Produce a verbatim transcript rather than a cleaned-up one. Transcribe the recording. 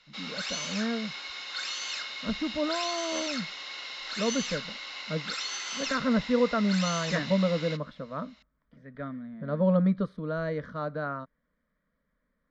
אתה אומר, משהו פה לא, לא בסדר. אז וככה נשאיר אותם עם, כן. עם החומר הזה למחשבה. זה גם... ונעבור למיתוס אולי אחד ה...